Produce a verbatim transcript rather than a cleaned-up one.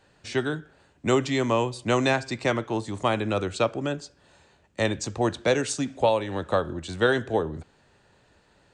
sugar, no G M Os, no nasty chemicals you'll find in other supplements, and it supports better sleep quality and recovery, which is very important.